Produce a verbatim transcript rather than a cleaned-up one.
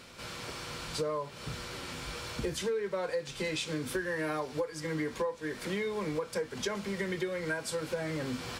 So it's really about education and figuring out what is going to be appropriate for you and what type of jump you're going to be doing and that sort of thing. And